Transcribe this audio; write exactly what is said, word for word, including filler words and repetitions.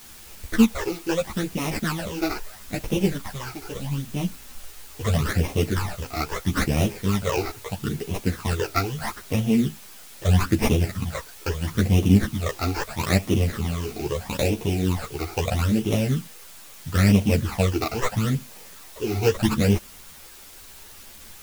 Zukunftsmaßnahmen in der Atomenergie erhalten. Oder man kann heute noch eine Art Spezialfolge aufgekoppelt auf das Falle Angst erhält. Eine spezielle Angst. Also das kann halt nicht diese Angst vor Abgelassenen oder vor Autos oder von alleine bleiben. Daher nochmal die Folge der Ausgang. Heute wird man